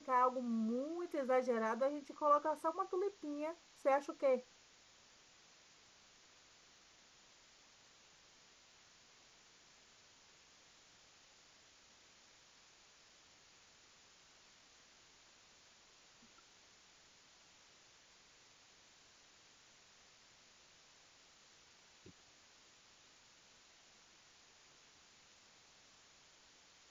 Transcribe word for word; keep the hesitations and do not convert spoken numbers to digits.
ficar algo muito exagerado, a gente coloca só uma tulipinha. Você acha o quê?